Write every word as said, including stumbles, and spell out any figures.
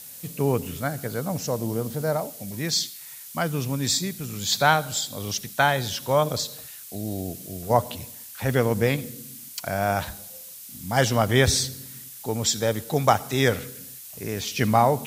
de todos, né? Quer dizer, não só do governo federal, como disse, mas dos municípios, dos estados, os hospitais, escolas. O, o O C revelou bem, ah, mais uma vez, como se deve combater este mal